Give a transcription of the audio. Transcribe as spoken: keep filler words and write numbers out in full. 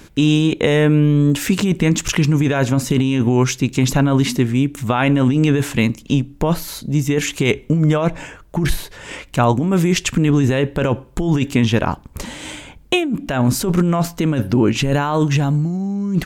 E um, fiquem atentos porque as novidades vão ser em agosto e quem está na lista V I P vai na linha da frente. E posso dizer-vos que é o melhor curso que alguma vez disponibilizei para o público em geral. Então, sobre o nosso tema de hoje, era algo já muito,